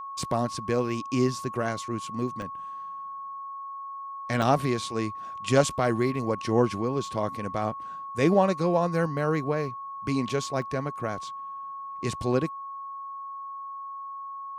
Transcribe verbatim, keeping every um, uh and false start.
responsibility is the grassroots movement. And obviously, just by reading what George Will is talking about, they want to go on their merry way, being just like Democrats. Is political